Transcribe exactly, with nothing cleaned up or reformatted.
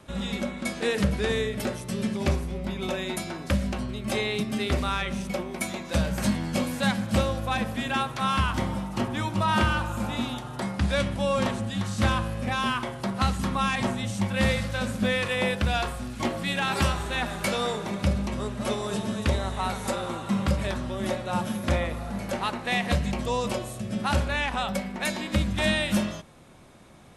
Herdeiros do novo milênio, ninguém tem mais dúvidas. O sertão vai virar mar, e o mar, sim, depois de encharcar as mais estreitas veredas, virará sertão. Antônio tinha razão, rebanho da fé. A terra é de todos, a terra é de ninguém.